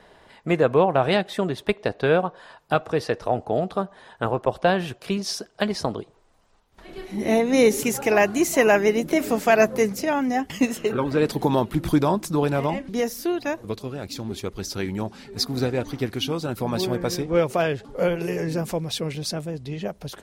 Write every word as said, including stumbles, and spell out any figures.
Mais d'abord, la réaction des spectateurs après cette rencontre, un reportage Chris Alessandri. Eh oui, ce qu'elle a dit, c'est la vérité, il faut faire attention. Hein. Alors vous allez être comment, plus prudente dorénavant ? eh, Bien sûr. Hein. Votre réaction, monsieur, après cette réunion, est-ce que vous avez appris quelque chose ? L'information oui, est passée ? Oui, enfin, euh, les informations, je savais déjà, parce que